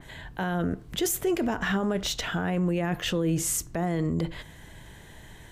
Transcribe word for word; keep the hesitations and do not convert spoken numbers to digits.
Um, just think about how much time we actually spend